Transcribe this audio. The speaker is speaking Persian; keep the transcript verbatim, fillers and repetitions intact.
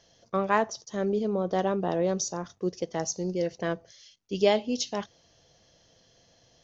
آنقدر تنبیه مادرم برایم سخت بود که تصمیم گرفتم دیگر هیچ وقت